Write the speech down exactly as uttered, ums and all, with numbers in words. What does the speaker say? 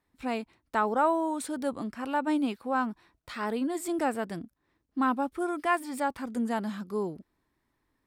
फ्राय दावराव सोदोब ओंखारलाबायनायखौ आं थारैनो जिंगा जादों। माबाफोर गाज्रि जाथारदों जानो हागौ।